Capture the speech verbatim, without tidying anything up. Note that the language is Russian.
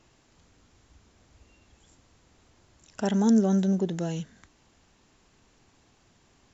кармен лондон гудбай